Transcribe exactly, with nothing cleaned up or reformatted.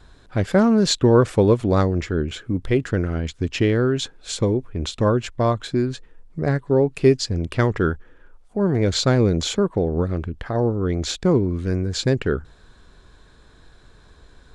I found the store full of loungers who patronized the chairs, soap and starch boxes, mackerel kits and counter, forming a silent circle round a towering stove in the center.